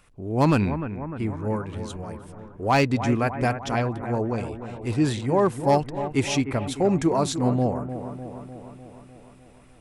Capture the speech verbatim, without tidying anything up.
Woman, woman, he roared at his wife, why did you let that child go away? It is your fault if she comes home to us no more.